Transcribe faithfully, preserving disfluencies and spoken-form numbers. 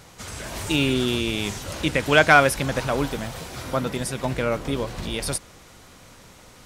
Y, y te cura cada vez que metes la ultimate, cuando tienes el Conqueror activo. Y eso es